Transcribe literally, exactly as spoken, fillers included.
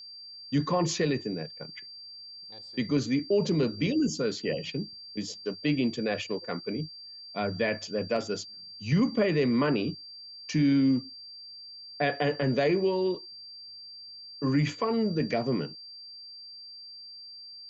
You can't sell it in that country. I see. Because the Automobile Association is a big international company uh, that, that does this. You pay them money to, and, and they will refund the government